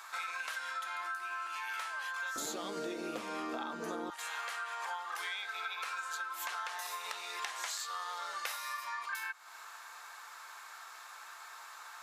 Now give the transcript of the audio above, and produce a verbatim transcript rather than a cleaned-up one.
Someday I'm up on wings and fly to the sun.